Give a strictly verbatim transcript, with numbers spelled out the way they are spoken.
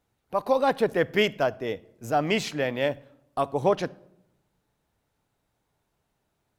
Pa koga ćete pitati za mišljenje ako hoćete